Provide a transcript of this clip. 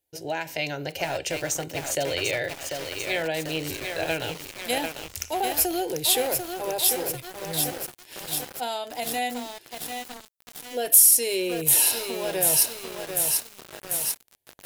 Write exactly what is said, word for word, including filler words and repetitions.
laughing on the couch over something silly or, silly, you know what I mean? I don't know. Yeah. Oh, absolutely. Sure. Oh, absolutely. Sure. Um, and then, and then, let's see. What else? What else? What else?